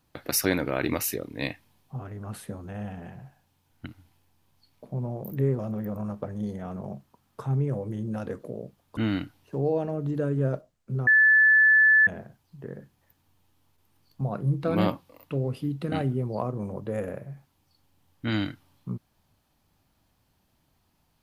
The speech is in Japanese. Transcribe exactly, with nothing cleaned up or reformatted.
やっぱそういうのがありますよね。ありますよね。うん。この令和の世の中にあの紙をみんなでこううん。昭和の時代じゃないね。で、まあインターネッまあ、トを引いてうん。ない家もあるので、うん。うん